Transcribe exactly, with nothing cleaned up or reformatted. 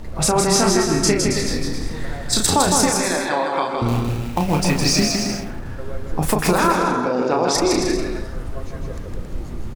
Og så var det sådan lidt teknisk. Så tror jeg simpelthen, at jeg var kommet over til det sidste og forklare, hvad der var sket.